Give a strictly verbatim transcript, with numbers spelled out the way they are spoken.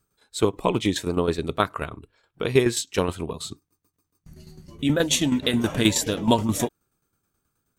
So apologies for the noise in the background, but here's Jonathan Wilson. You mention in the piece that modern football